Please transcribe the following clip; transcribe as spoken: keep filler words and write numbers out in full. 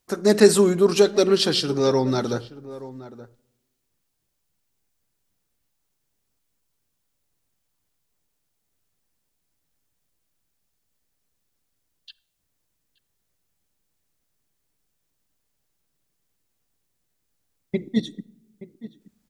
Artık ne tezi uyduracaklarını şaşırdılar onlar da.